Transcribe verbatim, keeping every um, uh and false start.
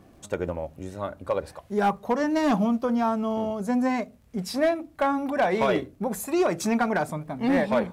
したけども、藤井さんいかがですか？いやこれね本当にあの、うん、全然いちねんかんぐらい、はい、僕スリーはいちねんかんぐらい遊んでたんで、うんはい、